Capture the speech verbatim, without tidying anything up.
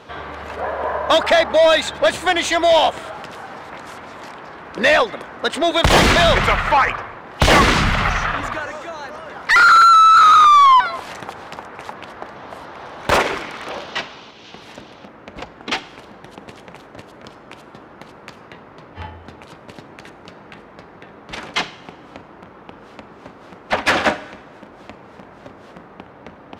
Okay, boys, let's finish him off. Nailed him. Let's move him to the hill. It's a fight. Shoot. He's got a gun.